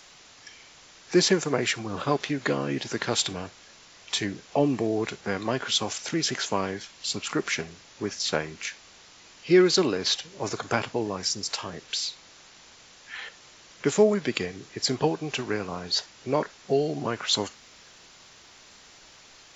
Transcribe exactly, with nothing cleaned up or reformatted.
This information will help you guide the customer to onboard their Microsoft three sixty-five subscription with Sage. Here is a list of the compatible license types. Before we begin, it's important to realize not all Microsoft